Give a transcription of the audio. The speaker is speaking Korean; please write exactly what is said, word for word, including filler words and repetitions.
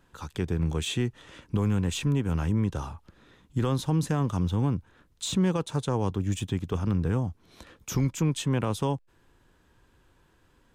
갖게 되는 것이 노년의 심리 변화입니다. 이런 섬세한 감성은 치매가 찾아와도 유지되기도 하는데요. 중증 치매라서